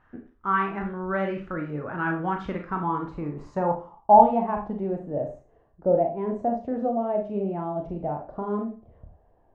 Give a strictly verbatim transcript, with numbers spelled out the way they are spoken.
I am ready for you, and I want you to come on too. So all you have to do is this. Go to ancestors alive genealogy dot com.